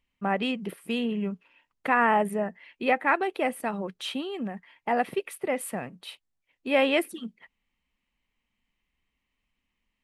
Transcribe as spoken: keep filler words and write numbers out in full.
marido, filho, casa, e acaba que essa rotina, ela fica estressante. E aí, assim,